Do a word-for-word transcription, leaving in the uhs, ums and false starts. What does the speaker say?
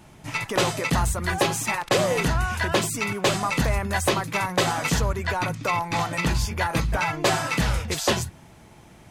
Que lo que pasa means what's happening. If you see me with my fam, that's my ganga. If shorty got a thong on and me, she got a tanga. If she's